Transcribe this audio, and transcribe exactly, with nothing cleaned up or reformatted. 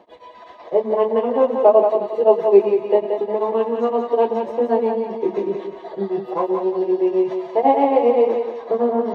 And I never felt so believe that no one knows what I'm saying.